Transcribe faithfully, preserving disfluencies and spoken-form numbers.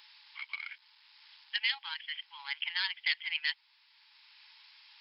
The mailbox is full and cannot accept any messages.